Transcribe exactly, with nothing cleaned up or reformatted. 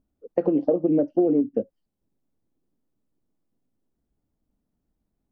تاكل الخروف المدفون انت.